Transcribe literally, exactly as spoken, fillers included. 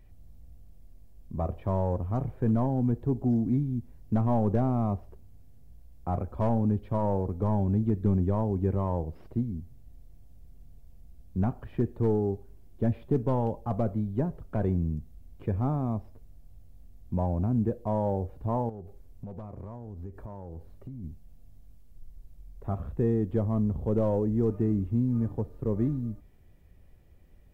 بر چار حرف نام تو گویی نهاده است ارکان چارگانه دنیای راستی. نقش تو گشته با ابدیت قرین که هست مانند آفتاب مبراز کاستی. تخت جهان خدایی و دیهیم خسروی